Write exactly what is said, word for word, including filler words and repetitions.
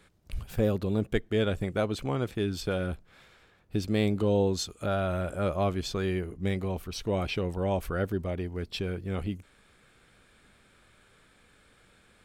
failed Olympic bid. I think that was one of his uh, his main goals. Uh, uh, obviously, main goal for squash overall for everybody. Which uh, you know he